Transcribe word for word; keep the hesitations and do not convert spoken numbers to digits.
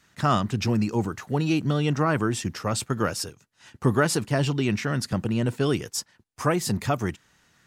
Come to join the over twenty-eight million drivers who trust Progressive. Progressive Casualty Insurance Company and Affiliates. Price and coverage.